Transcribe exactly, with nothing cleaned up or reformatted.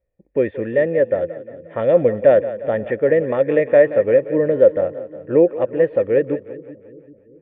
पयसुल्ल्यान येतात. हांगा म्हणटात तांचे कडेन मागलें काय सगळें पूर्ण जाता. लोक आपलें सगळें दूख